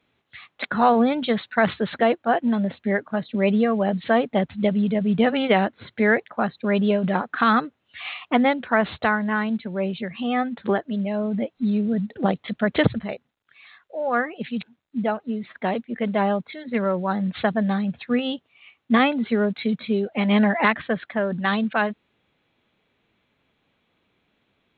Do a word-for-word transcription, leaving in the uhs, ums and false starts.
To call in, just press the Skype button on the Spirit Quest Radio website. That's w w w dot spirit quest radio dot com. And then press star nine to raise your hand to let me know that you would like to participate. Or if you don't use Skype, you can dial two zero one, seven nine three, nine zero two two and enter access code nine five.